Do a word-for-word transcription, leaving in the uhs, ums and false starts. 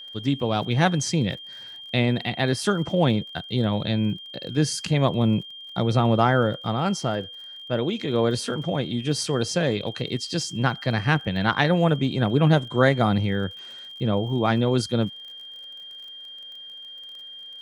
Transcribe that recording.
Oladipo out. We haven't seen it. And at a certain point, you know, and this came up when I was on with Ira on Onside about a week ago. At a certain point, you just sort of say, okay, it's just not going to happen. And I don't want to be, you know, we don't have Greg on here, you know, who I know is going to